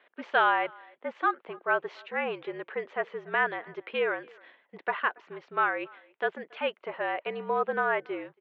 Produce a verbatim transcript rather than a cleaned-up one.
Besides, there's something rather strange in the princess's manner and appearance, and perhaps Miss Murray doesn't take to her any more than I do.